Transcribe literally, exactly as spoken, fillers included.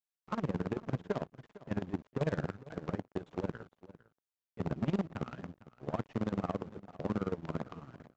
I entered it myself, and it is there I write this letter. In the meantime, watching them out of the corner of my eye,